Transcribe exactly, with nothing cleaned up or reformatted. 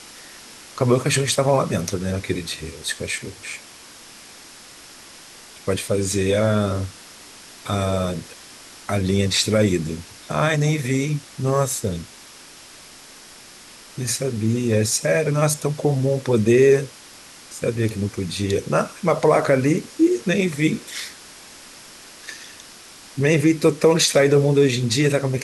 Acabou que os cachorros estavam lá dentro, né? Aquele dia, os cachorros. Pode fazer a, a, a linha distraída. Ai, nem vi. Nossa, nem sabia. É sério, nossa, tão comum poder. Sabia que não podia. Não, uma placa ali e nem vi. Nem vi, tô tão distraído do mundo hoje em dia, tá? Como é